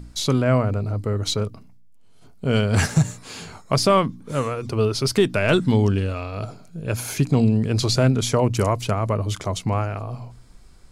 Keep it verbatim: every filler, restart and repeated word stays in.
så laver jeg den her burger selv. Øh, og så, du ved, så skete der alt muligt, og jeg fik nogle interessante, sjove jobs. Jeg arbejder hos Claus Meyer, og